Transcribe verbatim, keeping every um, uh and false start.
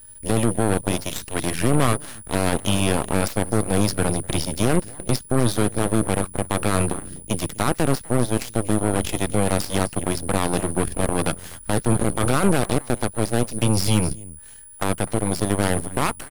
для любого политического режима, и свободно избранный президент использует на выборах пропаганду, и диктатор использует, чтобы его в очередной раз якобы избрала любовь народа. Поэтому пропаганда — это такой, знаете, бензин, который мы заливаем в бак,